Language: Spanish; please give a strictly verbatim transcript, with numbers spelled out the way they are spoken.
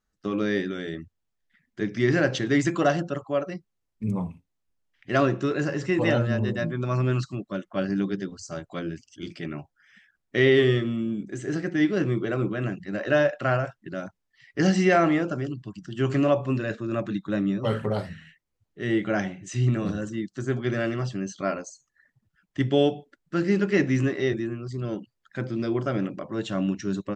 Todo lo de, lo de detectives era chévere. ¿Viste Coraje, Perro Cobarde? No, Era bonito. Es, es que ya, coraje ya, ya- ya no. entiendo más o menos como cuál, cuál es lo que te gustaba y cuál es el que no. Eh, es- esa que te digo es muy, era muy buena. Era, era rara. Era, esa sí daba miedo también un poquito. Yo creo que no la pondré después de una película de miedo. ¿Cuál coraje? Eh, Coraje. Sí, no, es No. así. Pues porque tiene animaciones raras. Tipo, pues que siento que Disney, eh, Disney no, sino Cartoon Network también aprovechaba mucho eso